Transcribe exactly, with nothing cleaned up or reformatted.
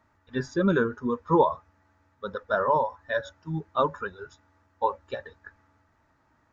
It is similar to a proa, but the Parrot has two outriggers or "cattic".